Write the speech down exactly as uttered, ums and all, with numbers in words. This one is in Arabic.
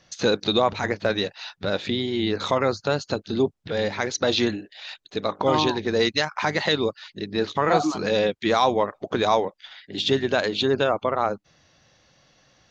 استبدلوها بحاجة تانية. بقى في الخرز ده استبدلوه بحاجة اسمها جل، بتبقى كور جل اه. كده. هي دي حاجة حلوة لأن لا الخرز ما. آه، بيعور، ممكن يعور. الجل لا، الجل ده عبارة عن